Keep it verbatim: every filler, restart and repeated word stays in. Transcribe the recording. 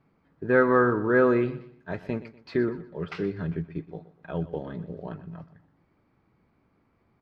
There were really, I think, two or three hundred people elbowing one another.